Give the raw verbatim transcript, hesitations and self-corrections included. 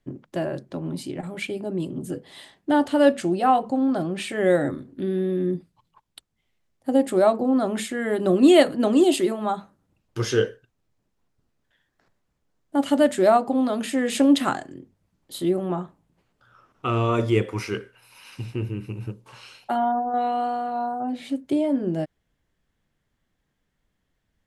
的东西，然后是一个名字。那它的主要功能是，嗯，它的主要功能是农业农业使用吗？不是，那它的主要功能是生产使用吗？呃，也不是，啊，是电的。